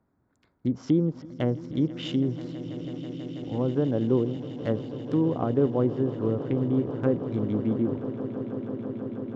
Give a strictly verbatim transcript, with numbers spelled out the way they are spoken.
It seems as if she wasn't alone, as two other voices were faintly heard in the video.